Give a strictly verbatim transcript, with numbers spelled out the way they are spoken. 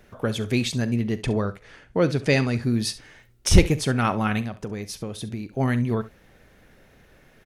reservation that needed it to work, or it's a family whose tickets are not lining up the way it's supposed to be, or in your